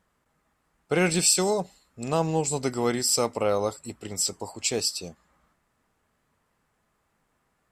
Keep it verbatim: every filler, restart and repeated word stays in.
Прежде всего, нам нужно договориться о правилах и принципах участия.